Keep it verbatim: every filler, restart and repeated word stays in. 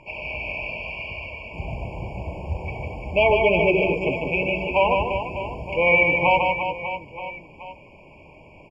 Now we're going to hit it with some cleaning cough. Go ahead and cough.